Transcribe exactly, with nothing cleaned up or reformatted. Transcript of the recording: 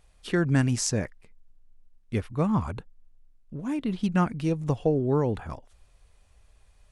cured many sick. If God, why did he not give the whole world health?